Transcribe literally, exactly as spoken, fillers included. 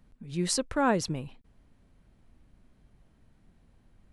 You surprise me.